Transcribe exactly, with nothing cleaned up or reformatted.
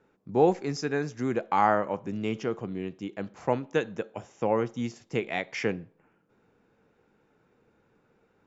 Both incidents drew the ire of the nature community and prompted the authorities to take action